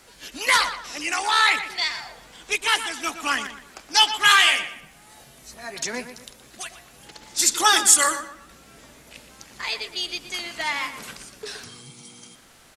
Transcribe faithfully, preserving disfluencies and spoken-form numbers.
No! And you know why? No. Because there's no crying. No crying! What's the matter, Jimmy? What? She's crying, sir. I didn't mean to do that.